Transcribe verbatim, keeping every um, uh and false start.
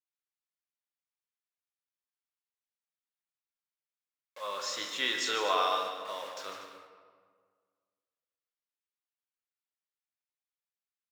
呃，喜剧之王哦，这